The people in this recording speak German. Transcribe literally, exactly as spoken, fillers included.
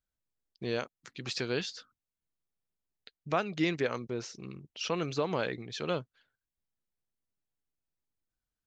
Ja, gebe ich dir recht. Wann gehen wir am besten? Schon im Sommer eigentlich, oder?